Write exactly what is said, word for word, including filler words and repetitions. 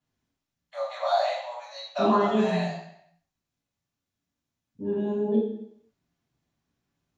क्योंकि भाई मूवी देखता हूँ ना तुम्हारी मैं। हम्म,